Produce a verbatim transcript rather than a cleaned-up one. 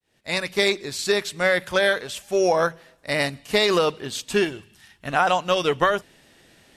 Anna Kate is six, Mary Claire is four, and Caleb is two. And I don't know their birth.